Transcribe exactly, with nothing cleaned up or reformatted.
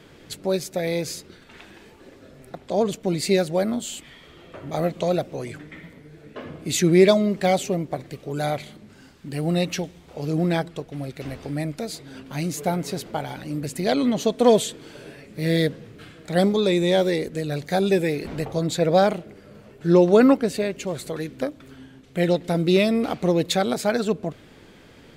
La respuesta es a todos los policías buenos va a haber todo el apoyo. Y si hubiera un caso en particular de un hecho o de un acto como el que me comentas, hay instancias para investigarlos. Nosotros eh, traemos la idea de, del alcalde de, de conservar lo bueno que se ha hecho hasta ahorita, pero también aprovechar las áreas de oportunidad.